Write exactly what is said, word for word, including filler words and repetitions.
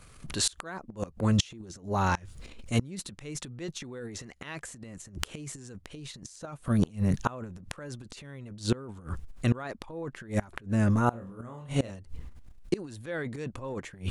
a scrapbook when she was alive and used to paste obituaries and accidents and cases of patient suffering in it out of the Presbyterian Observer and write poetry after them out of her own head. It was very good poetry.